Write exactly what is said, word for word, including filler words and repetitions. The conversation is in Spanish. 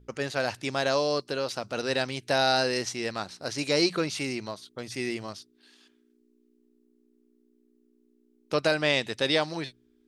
propenso a lastimar a otros, a perder amistades y demás. Así que ahí coincidimos, coincidimos. Totalmente, estaría muy